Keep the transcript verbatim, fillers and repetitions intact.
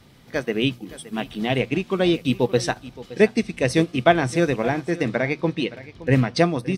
de vehículos, maquinaria agrícola y equipo pesado, rectificación y balanceo de volantes de embrague con piedra, remachamos